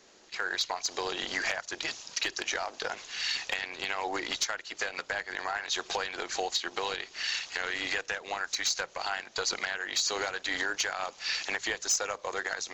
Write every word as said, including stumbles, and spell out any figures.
carry responsibility. You have to get get the job done, and you know we, you try to keep that in the back of your mind as you're playing to the fullest of your ability. You know, you get that one or two step behind, it doesn't matter. You still got to do your job, and if you have to set up other guys to